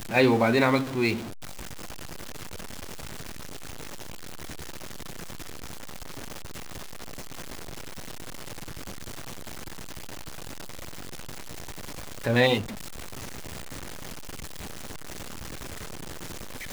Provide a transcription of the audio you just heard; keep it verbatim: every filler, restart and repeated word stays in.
ايوه وبعدين عملتوا ايه؟ تمام.